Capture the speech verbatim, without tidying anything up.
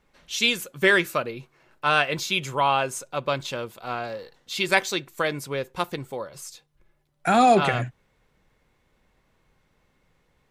She's very funny, uh, and she draws a bunch of... Uh, she's actually friends with Puffin Forrest. Oh, okay. Uh,